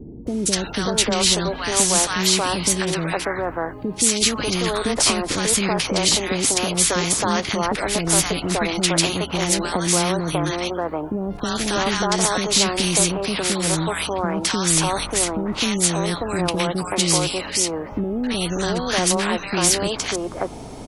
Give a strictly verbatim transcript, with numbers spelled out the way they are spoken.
Then go to the southwest of the river. Situated on two plus interstate side lot in the perfect setting for independent as well as family living. Well thought out design featuring beautiful flooring, tall ceilings, handsome millwork, and gorgeous views. Main level has primary suite.